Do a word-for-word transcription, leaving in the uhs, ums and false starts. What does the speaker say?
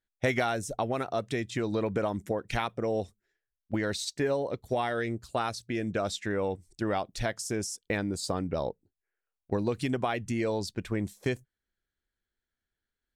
Hey guys, I want to update you a little bit on Fort Capital. We are still acquiring Class B industrial throughout Texas and the Sun Belt. We're looking to buy deals between fifty